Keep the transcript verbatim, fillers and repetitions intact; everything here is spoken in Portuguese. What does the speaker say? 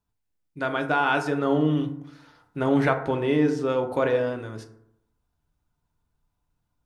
Ainda mais da Ásia, não, não japonesa ou coreana.